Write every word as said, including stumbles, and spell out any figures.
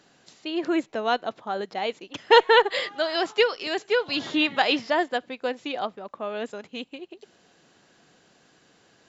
see who is the one apologising no it will still it will still be him but it's just the frequency of your quarrels only